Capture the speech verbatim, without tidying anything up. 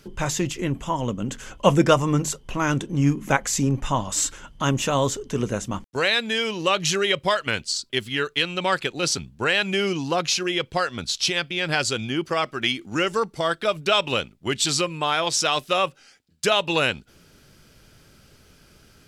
passage in Parliament of the government's planned new vaccine pass. I'm Charles de Ledesma. Brand new luxury apartments. If you're in the market, listen. Brand new luxury apartments. Champion has a new property, River Park of Dublin, which is a mile south of Dublin.